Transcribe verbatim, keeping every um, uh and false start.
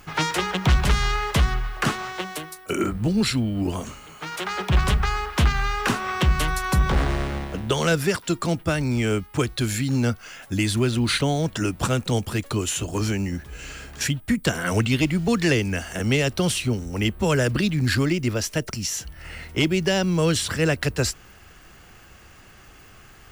Euh, bonjour. Dans la verte campagne poitevine, les oiseaux chantent, le printemps précoce revenu. Fille de putain, on dirait du Baudelaire, mais attention, on n'est pas à l'abri d'une gelée dévastatrice. Et mesdames, serait la catastrophe.